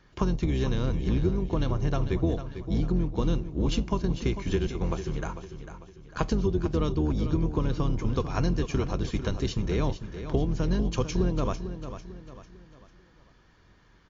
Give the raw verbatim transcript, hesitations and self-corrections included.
퍼센트 규제는 일 금융권에만 해당되고 이 금융권은 오십 퍼센트의 규제를 적용받습니다. 같은 소득이더라도 이 금융권에선 좀 더 많은 대출을 받을 수 있다는 뜻인데요. 보험사는 저축은행과 맞